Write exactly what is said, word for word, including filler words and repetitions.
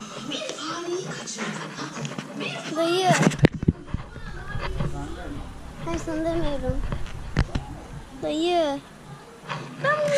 Dayı. Hayır sana demiyorum. Dayı. Ben